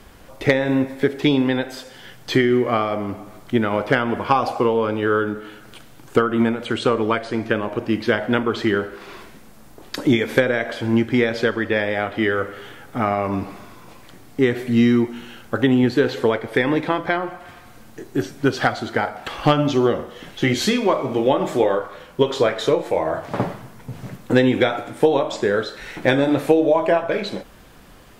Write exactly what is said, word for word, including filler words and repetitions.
ten, fifteen minutes to, um, you know, a town with a hospital, and you're thirty minutes or so to Lexington. I'll put the exact numbers here. You have FedEx and U P S every day out here. Um, if you are going to use this for like a family compound, this, this house has got tons of room. So you see what the one floor looks like so far, and then you've got the full upstairs, and then the full walkout basement.